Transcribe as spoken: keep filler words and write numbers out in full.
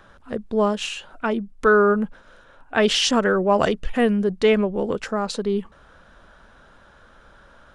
I blush, I burn, I shudder while I pen the damnable atrocity.